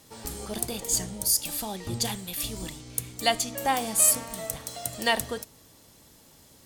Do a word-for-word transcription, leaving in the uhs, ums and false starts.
Corteccia, muschio, foglie, gemme, fiori. La città è assopita, narcotica.